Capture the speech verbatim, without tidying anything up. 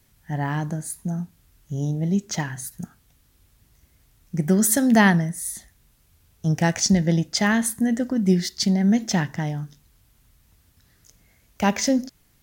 radostno in veličastno. Kdo sem danes in kakšne veličastne dogodivščine me čakajo? Kakšen